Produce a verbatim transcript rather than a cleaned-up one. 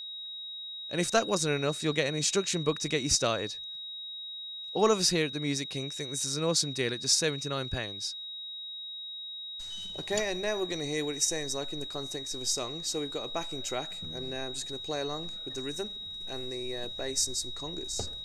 And if that wasn't enough, you'll get an instruction book to get you started. All of us here at the Music King think this is an awesome deal at just seventy-nine pounds. Okay, and now we're going to hear what it sounds like in the context of a song. So we've got a backing track, and uh, I'm just going to play along with the rhythm and the uh, bass and some congas.